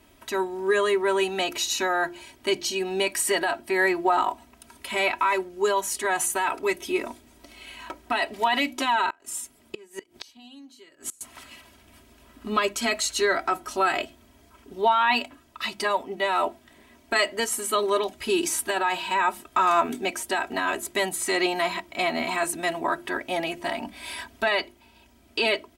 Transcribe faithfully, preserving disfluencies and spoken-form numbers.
to really, really make sure that you mix it up very well. Okay, I will stress that with you. But what it does is it changes my texture of clay. Why? I don't know. But this is a little piece that I have um, mixed up. Now it's been sitting and it hasn't been worked or anything. But it